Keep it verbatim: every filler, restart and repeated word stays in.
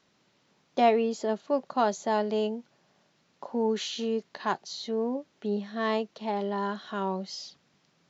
there is a food court selling Kushikatsu behind Kaela's house